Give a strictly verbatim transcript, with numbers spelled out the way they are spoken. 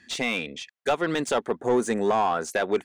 change. Governments are proposing laws that would